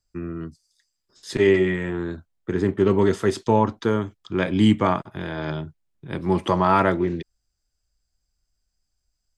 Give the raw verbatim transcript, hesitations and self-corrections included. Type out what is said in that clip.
Mm, se per esempio dopo che fai sport, la- l'I P A eh, è molto amara, quindi